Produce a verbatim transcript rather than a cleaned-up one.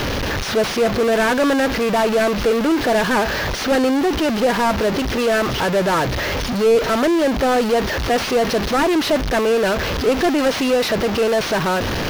स्वस्य पुनरागमन क्रीडायां तेंडुलकरः स्वनिन्दकेभ्यः प्रतिक्रियाम् अददात्, ये अमन्यन्त यत् तस्य चत्वारिंशत् तमेन एकदिवसीय शतकेन सह